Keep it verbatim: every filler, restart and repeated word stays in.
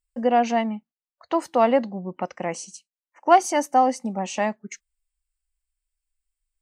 гаражами, кто в туалет губы подкрасить. В классе осталась небольшая кучка.